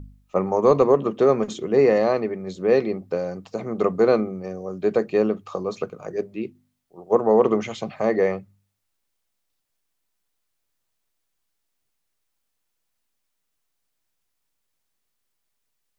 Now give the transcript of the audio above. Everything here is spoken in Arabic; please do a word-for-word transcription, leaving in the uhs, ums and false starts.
فالموضوع ده برضه بتبقى مسؤولية يعني بالنسبة لي. انت انت تحمد ربنا ان والدتك هي اللي بتخلص لك الحاجات دي. والغربة برضه مش احسن حاجة يعني.